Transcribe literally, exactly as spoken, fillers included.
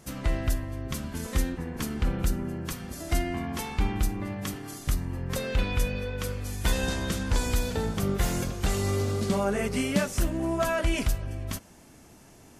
Mole dia suari